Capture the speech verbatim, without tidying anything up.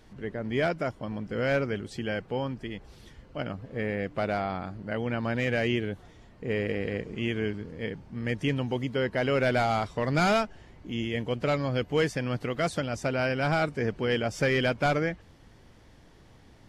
Precandidatas, Juan Monteverde, Lucila de Ponti, bueno, eh, para de alguna manera ir, eh, ir eh, metiendo un poquito de calor a la jornada y encontrarnos después, en nuestro caso, en la Sala de las Artes, después de las seis de la tarde,